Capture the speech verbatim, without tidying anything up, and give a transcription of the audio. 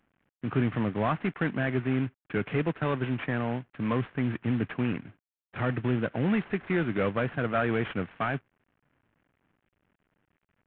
including from a glossy print magazine to a cable television channel to most things in between. It's hard to believe that only six years ago, Vice had a valuation of five